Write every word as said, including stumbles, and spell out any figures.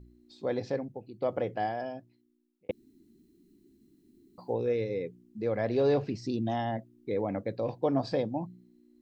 suele ser un poquito apretada de, de horario de oficina, que bueno, que todos conocemos,